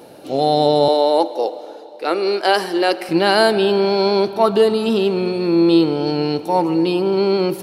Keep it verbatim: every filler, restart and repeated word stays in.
كم أهلكنا من قبلهم من قرن